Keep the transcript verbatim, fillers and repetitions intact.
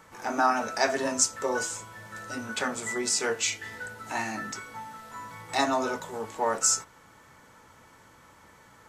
amount of evidence, both in terms of research and analytical reports.